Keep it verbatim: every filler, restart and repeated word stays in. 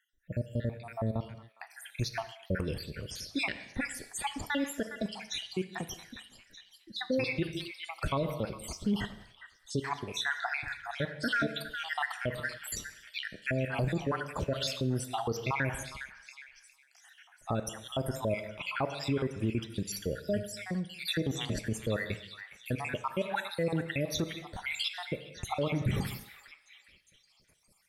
Uh, yeah, perhaps sometimes the connection like so you call for it. Uh, I think one of the questions that was asked uh, how does the how serious religion story? Let's criticize the story. And I went and answered the question.